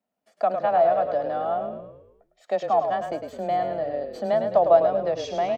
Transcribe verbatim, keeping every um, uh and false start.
comme travailleur autonome, ce que je comprends, c'est que tu mènes, tu mènes ton bonhomme de chemin,